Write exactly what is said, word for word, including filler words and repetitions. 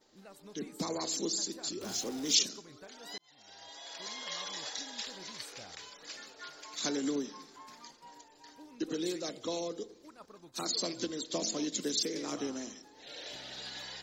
the powerful city of a nation. Hallelujah. You believe that God has something in store for you today? Say loud, amen.